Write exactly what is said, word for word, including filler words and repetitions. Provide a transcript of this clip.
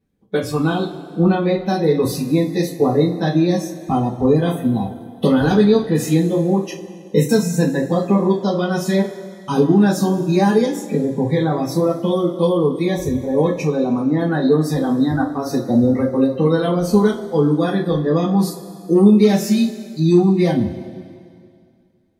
Personal, una meta de los siguientes cuarenta días para poder afinar. Tonalá ha venido creciendo mucho. Estas sesenta y cuatro rutas van a ser, algunas son diarias, que recoge la basura todo, todos los días, entre ocho de la mañana y once de la mañana pasa el camión recolector de la basura, o lugares donde vamos un día sí y un día no.